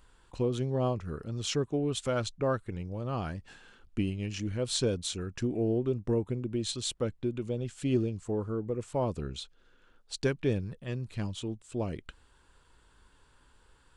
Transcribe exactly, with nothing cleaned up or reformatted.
closing round her, and the circle was fast darkening when I, being, as you have said, sir, too old and broken to be suspected of any feeling for her but a father's, stepped in and counselled flight.